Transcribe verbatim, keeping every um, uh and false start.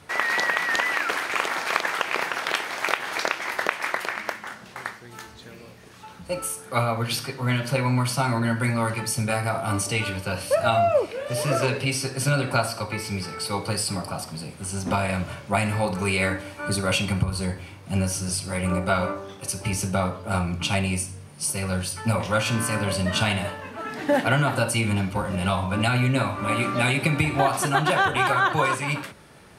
Thanks. Uh, we're just we're gonna play one more song. We're gonna bring Laura Gibson back out on stage with us. Um, this is a piece. Of, it's another classical piece of music. So we'll play some more classical music. This is by um, Reinhold Glier, who's a Russian composer, and this is writing about. It's a piece about um, Chinese sailors. No, Russian sailors in China. I don't know if that's even important at all, but now you know. Now you now you can beat Watson on Jeopardy, Boise.